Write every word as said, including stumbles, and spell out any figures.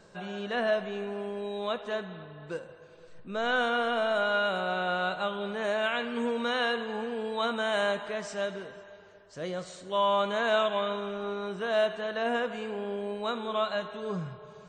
أبي لهب وتب ما أغنى عنه ماله وما كسب سيصلى نارا ذات لهب وامرأته